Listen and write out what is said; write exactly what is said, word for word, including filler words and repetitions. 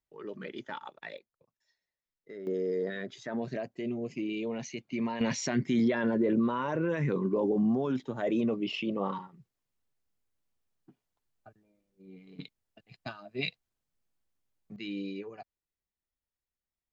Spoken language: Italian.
lo meritava, ecco. E ci siamo trattenuti una settimana a Sant'Iliana del Mar, che è un luogo molto carino vicino a, alle, alle cave di ora